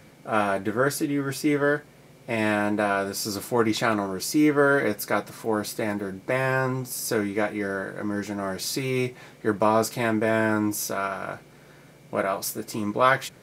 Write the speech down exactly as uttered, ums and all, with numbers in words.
uh, diversity receiver, and uh, this is a forty channel receiver. It's got the four standard bands, so you got your Immersion R C, your Boscam bands, uh, what else? The Team Black.